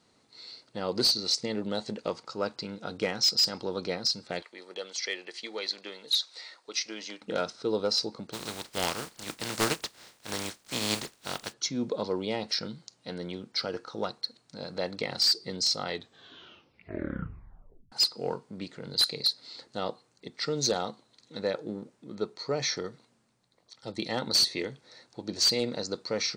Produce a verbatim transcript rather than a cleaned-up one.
Now, this is a standard method of collecting a gas, a sample of a gas. In fact, we've demonstrated a few ways of doing this. What you do is you uh, fill a vessel completely with water, you invert it, and then you feed uh, a tube of a reaction, and then you try to collect uh, that gas inside a flask, or beaker in this case. Now, it turns out that w the pressure of the atmosphere will be the same as the pressure